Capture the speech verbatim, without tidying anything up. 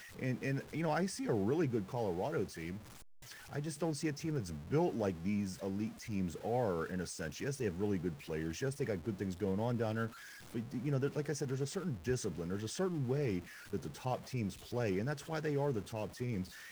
And, and you know, I see a really good Colorado team. I just don't see a team that's built like these elite teams are, in a sense. Yes, they have really good players. Yes, they got good things going on down there. But, you know, like I said, there's a certain discipline. There's a certain way that the top teams play, and that's why they are the top teams.